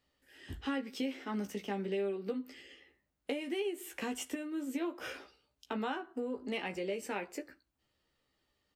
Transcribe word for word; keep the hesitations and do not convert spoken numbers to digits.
Halbuki anlatırken bile yoruldum. Evdeyiz, kaçtığımız yok. Ama bu ne aceleyse artık.